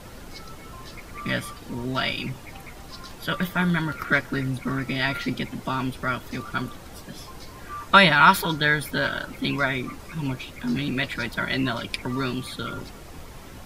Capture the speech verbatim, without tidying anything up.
Yes, lame. So if I remember correctly, this is where we can actually get the bombs for outfield complexes. Oh yeah, also there's the thing right how much how many Metroids are in the like a room, so